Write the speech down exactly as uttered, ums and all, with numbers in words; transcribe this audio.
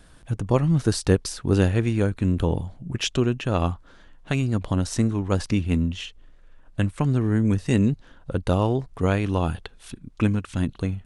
At the bottom of the steps was a heavy oaken door, which stood ajar, hanging upon a single rusty hinge, and from the room within a dull grey light glimmered faintly.